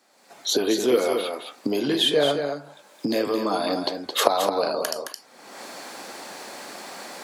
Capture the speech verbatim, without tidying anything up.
The reserve, militia, never mind, farewell.